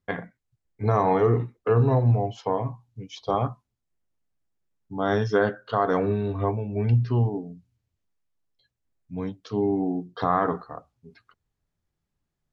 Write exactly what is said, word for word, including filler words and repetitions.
É, não, eu, eu e meu irmão só, a gente tá, mas é, cara, é um ramo muito, muito caro, cara. Muito caro.